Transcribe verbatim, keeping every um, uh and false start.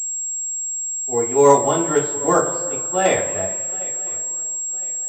For your wondrous works declare that